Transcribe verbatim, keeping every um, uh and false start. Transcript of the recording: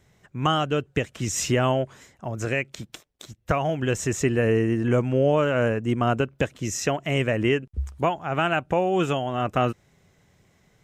mandat de perquisition, on dirait qu'il qui tombe, là, c'est, c'est le, le mois euh, des mandats de perquisition invalides. Bon, avant la pause, on a entendu